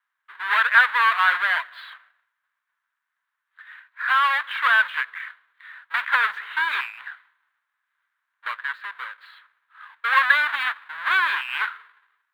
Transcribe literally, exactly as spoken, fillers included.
whatever I want. How tragic, because he, buckle your seatbelts, or maybe we,